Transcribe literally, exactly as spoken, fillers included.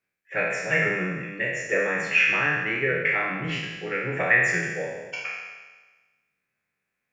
Verzweigungen im Netz der meist schmalen Wege kamen nicht oder nur vereinzelt vor.